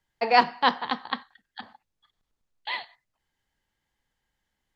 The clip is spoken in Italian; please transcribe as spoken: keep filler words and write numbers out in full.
Raga.